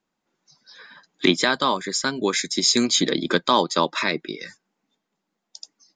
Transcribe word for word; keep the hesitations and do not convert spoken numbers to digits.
李家道是三国时期兴起的一个道教派别。